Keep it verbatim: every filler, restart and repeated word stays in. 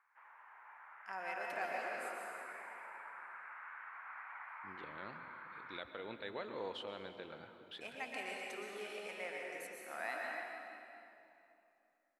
A ver, otra vez. Ya. ¿La pregunta igual o solamente la opción? Es la que destruye el Everest, ¿no? ¿Eh?